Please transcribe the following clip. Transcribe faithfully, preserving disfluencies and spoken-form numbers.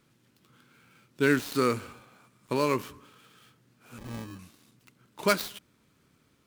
There's uh, a lot of um, questions